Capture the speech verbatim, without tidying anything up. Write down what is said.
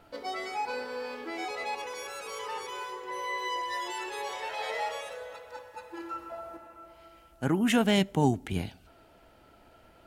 Růžové poupě.